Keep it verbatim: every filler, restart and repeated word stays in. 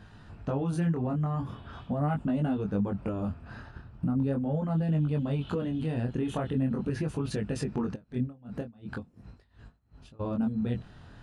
Thousand one one not nine ಆಗುತ್ತೆ. But ನಮಗೆ ಮೌನದೇ ನಿಮಗೆ ಮೈಕು ನಿಮಗೆ ತ್ರೀ ಫಾರ್ಟಿ ನೈನ್ ರುಪೀಸ್ಗೆ ಫುಲ್ ಸೆಟ್ಟೇ ಸಿಕ್ಬಿಡುತ್ತೆ, ಪಿನ್ನು ಮತ್ತು ಮೈಕು. ಸೊ ನಮ್ಗೆ ಬೆಟ್